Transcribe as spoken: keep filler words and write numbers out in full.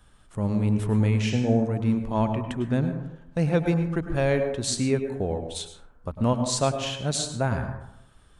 From information already imparted to them, they have been prepared to see a corpse, but not such as that.